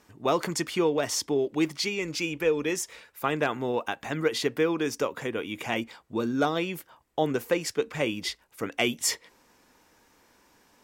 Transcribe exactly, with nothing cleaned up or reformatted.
Welcome to Pure West Sport with G and G Builders. Find out more at pembrokeshire builders dot co dot uk. We're live on the Facebook page from eight.